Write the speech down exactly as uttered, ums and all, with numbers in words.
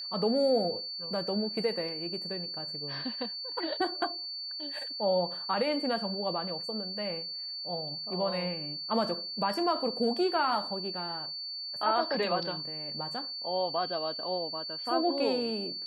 아, 너무, 그래서 나 너무 기대돼. 얘기 들으니까 지금. 어, 아르헨티나 정보가 많이 없었는데, 어, 어, 이번에, 아, 맞아. 마지막으로 고기가 거기가 아, 싸다고 그래, 맞아. 들었는데, 맞아? 어, 맞아, 맞아. 어, 맞아. 싸고, 소고기